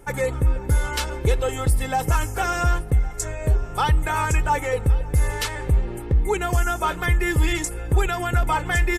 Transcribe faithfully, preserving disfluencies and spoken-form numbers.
Again, get on you still a Santa. Man down it again. We don't want no bad mind disease. We don't want no bad mind disease.